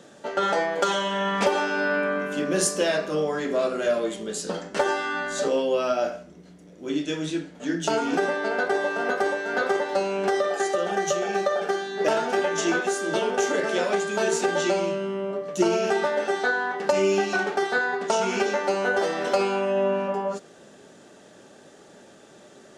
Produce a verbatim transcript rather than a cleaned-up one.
If you missed that, don't worry about it, I always miss it. So uh, what you did was your, your G, still in G, back to the G, just a little trick, you always do this in G, D, D, G.